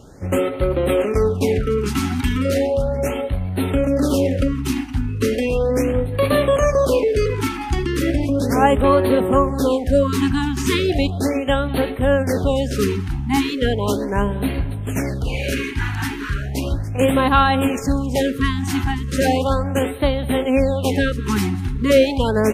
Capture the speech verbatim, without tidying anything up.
I go to the phone and call the girl, say meet me down the curry person. Hey, na na na. In my high heels, shoes and fancy pants, drive on the stairs and hear the cab going. Hey, na na